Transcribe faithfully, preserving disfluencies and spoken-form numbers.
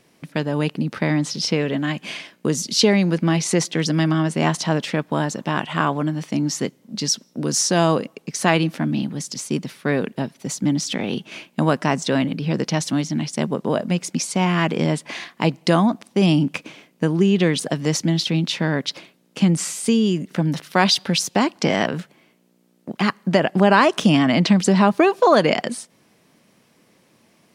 for the Awakening Prayer Institute, and I was sharing with my sisters and my mom as they asked how the trip was, about how one of the things that just was so exciting for me was to see the fruit of this ministry and what God's doing, and to hear the testimonies. And I said, what, what makes me sad is I don't think the leaders of this ministry and church can see from the fresh perspective that what I can in terms of how fruitful it is.